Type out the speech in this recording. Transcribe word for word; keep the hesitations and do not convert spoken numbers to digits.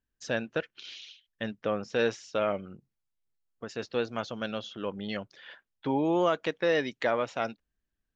Center. Entonces, am, pues esto es más o menos lo mío. ¿Tú a qué te dedicabas antes?